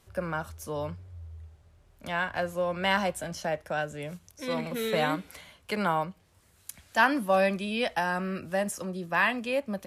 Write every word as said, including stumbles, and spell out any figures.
gemacht, so. Ja, also Mehrheitsentscheid quasi, so mhm. ungefähr. Genau. Dann wollen die, ähm, wenn es um die Wahlen geht, mit